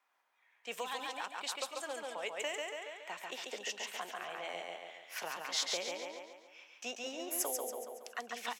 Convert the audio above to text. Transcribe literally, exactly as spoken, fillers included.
Die Woche nicht abgesprochen, sondern heute darf ich dem Stefan eine Frage stellen, die ihn so an die